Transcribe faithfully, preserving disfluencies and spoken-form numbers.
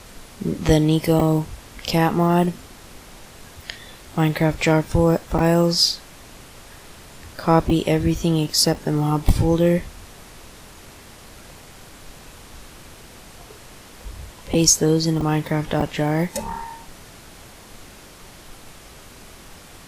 the Nico cat mod, Minecraft jar files, copy everything except the mob folder, paste those into Minecraft.jar,